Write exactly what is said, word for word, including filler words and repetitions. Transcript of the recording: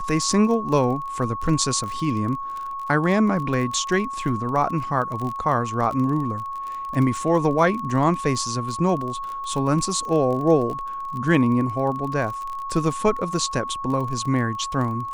With a single blow for the Princess of Helium, I ran my blade straight through the rotten heart of Ukar's rotten ruler, and before the white, drawn faces of his nobles, Solensis Ol rolled, grinning in horrible death, to the foot of the steps below his marriage throne.